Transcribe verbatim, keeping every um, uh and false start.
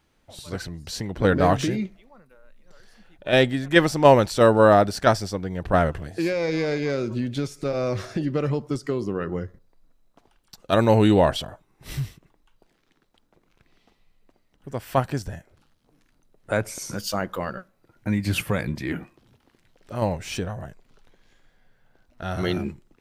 This is like some single player dog shit. Hey, give us a moment, sir. We're uh, discussing something in private, please. Yeah, yeah, yeah. You just, uh, you better hope this goes the right way. I don't know who you are, sir. What the fuck is that? That's that's Cy Garner, and he just threatened you. Oh shit! All right. Um, I mean,